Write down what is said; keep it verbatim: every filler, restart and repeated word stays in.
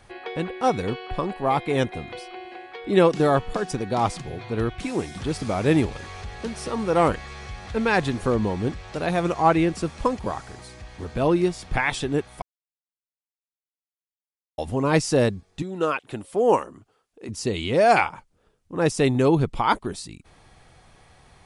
and other punk rock anthems. You know, there are parts of the gospel that are appealing to just about anyone, and some that aren't. Imagine for a moment that I have an audience of punk rockers, rebellious, passionate. When I said, do not conform, they'd say, yeah. When I say no hypocrisy,